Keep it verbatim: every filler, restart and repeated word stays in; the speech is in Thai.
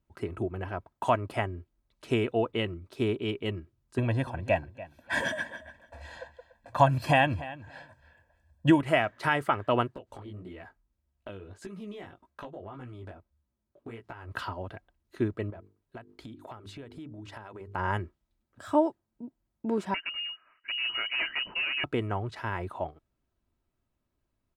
เสียงถูกไหมนะครับคอนแคน K O N K A N ซึ่งไม่ใช่ขอนแก่นคอนแคนอยู่แถบชายฝั่งตะวันตกของอินเดียเออซึ่งที่เนี่ยเขาบอกว่ามันมีแบบเวตาลเขาอะคือเป็นแบบลัทธิความเชื่อที่บูชาเวตาลเขาบูชาเป็นน้องชายของ